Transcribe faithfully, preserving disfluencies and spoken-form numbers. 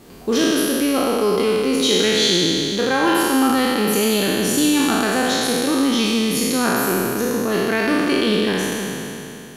Уже поступило около трех тысяч обращений. Добровольцы помогают пенсионерам и семьям, оказавшимся в трудной жизненной ситуации, закупают продукты и лекарства.